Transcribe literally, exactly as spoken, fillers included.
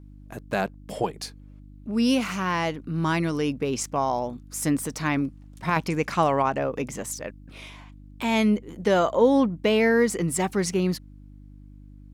at that point? We had minor league baseball since the time practically Colorado existed. And the old Bears and Zephyrs games,